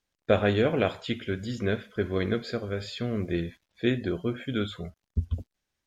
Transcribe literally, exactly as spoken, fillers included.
Par ailleurs, l'article dix-neuf prévoit une observation des faits de refus de soins.